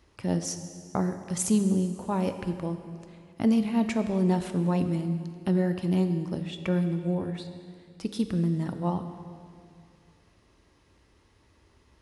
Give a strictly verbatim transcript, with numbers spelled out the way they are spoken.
because are a seemingly quiet people, and they'd had trouble enough for white men, American and English, during the wars, to keep them in that walk.